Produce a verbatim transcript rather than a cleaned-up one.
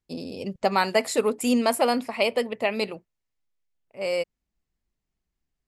يعني انت ما عندكش روتين مثلا في حياتك بتعمله؟ اه.